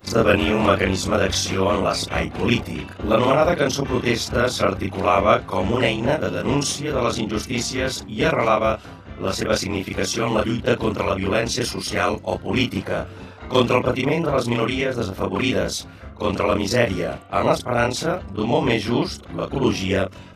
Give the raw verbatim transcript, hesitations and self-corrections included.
esdevenir un mecanisme d'acció en l'espai polític. L'anomenada cançó protesta s'articulava com una eina de denúncia de les injustícies i arrelava la seva significació en la lluita contra la violència social o política, contra el patiment de les minories desafavorides, contra la misèria, en l'esperança d'un món més just, l'ecologia,